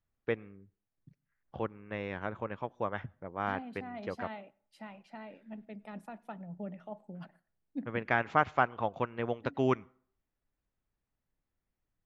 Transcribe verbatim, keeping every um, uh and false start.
เป็นคนในครับคนในครอบครัวไหมแบบว่าใช่เป็นใช่ใช่เกี่ยวกับใช่ใช่มันเป็นการฟาดฟันของคนในครอบครัว มันเป็นการฟาดฟันของคนในวงตระกูล